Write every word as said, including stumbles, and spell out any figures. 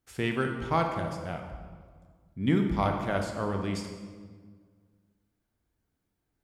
Favorite podcast app. New podcasts are released